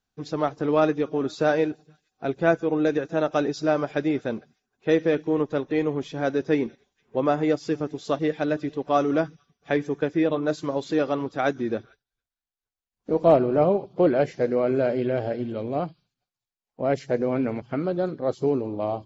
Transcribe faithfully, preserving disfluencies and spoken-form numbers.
سماحة الوالد، يقول السائل: الكافر الذي اعتنق الإسلام حديثا كيف يكون تلقينه الشهادتين؟ وما هي الصفة الصحيحة التي تقال له، حيث كثيرا نسمع صيغا متعددة؟ يقال له: قل أشهد أن لا إله إلا الله وأشهد أن محمدا رسول الله.